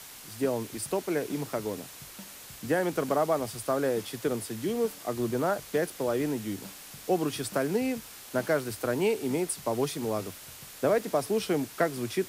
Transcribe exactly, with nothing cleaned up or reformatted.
сделан из тополя и махагона. Диаметр барабана составляет четырнадцать дюймов, а глубина пять с половиной дюймов. Обручи стальные, на каждой стороне имеется по восемь лагов. Давайте послушаем, как звучит